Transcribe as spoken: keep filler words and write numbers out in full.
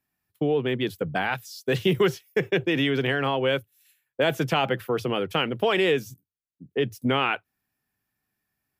pool. Maybe it's the baths that he was that he was in Harrenhal with. That's a topic for some other time. The point is, it's not